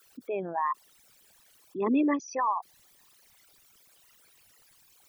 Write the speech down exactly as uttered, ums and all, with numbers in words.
では、やめましょう。